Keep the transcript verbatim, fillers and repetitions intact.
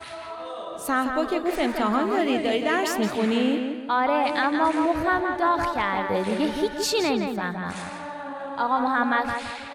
صحبا که گفت امتحان داری داری درس میخونی؟ آره اما مخم داغ کرده دیگه هیچی نمیفهمم. آقا محمد